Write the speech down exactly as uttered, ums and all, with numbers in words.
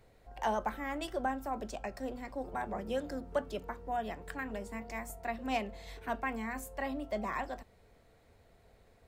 ở bà hai ní cứ ban sau bà chạy ở khơi hai khu bạn bỏ dương cứ bật chỉ bắt bỏ dạng khăn đời ra ca stress men hai bà nhà stress ní từ đã